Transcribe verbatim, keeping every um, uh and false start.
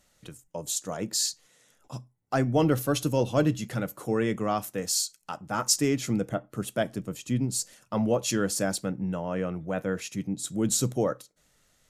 of, of strikes. I wonder, first of all, how did you kind of choreograph this at that stage from the pe- perspective of students? And what's your assessment now on whether students would support